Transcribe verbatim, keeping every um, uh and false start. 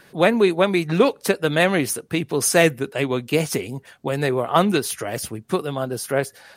When we when we looked at the memories that people said that they were getting when they were under stress, we put them under stress,